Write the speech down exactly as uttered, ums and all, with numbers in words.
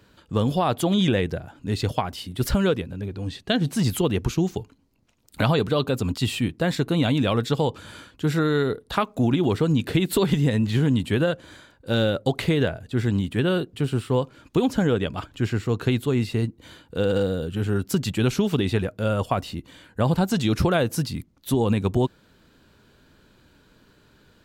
文化综艺类的那些话题，就蹭热点的那个东西，但是自己做的也不舒服，然后也不知道该怎么继续。但是跟杨毅聊了之后，就是他鼓励我说你可以做一点就是你觉得呃 OK 的，就是你觉得就是说不用蹭热点吧，就是说可以做一些呃就是自己觉得舒服的一些聊呃话题。然后他自己又出来自己做那个播